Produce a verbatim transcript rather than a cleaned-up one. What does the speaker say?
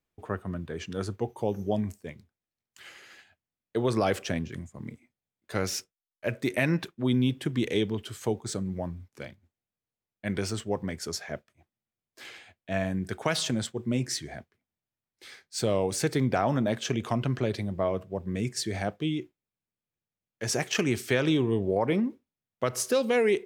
book recommendation. There's a book called One Thing. It was life-changing for me because at the end, we need to be able to focus on one thing. And this is what makes us happy. And the question is, what makes you happy? So sitting down and actually contemplating about what makes you happy is actually fairly rewarding, but still very